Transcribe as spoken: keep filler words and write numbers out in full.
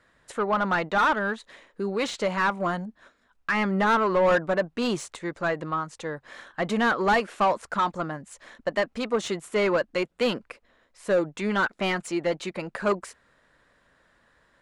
For one of my daughters, who wish to have one. I am not a lord, but a beast, replied the monster. I do not like false compliments, but that people should say what they think. So do not fancy that you can coax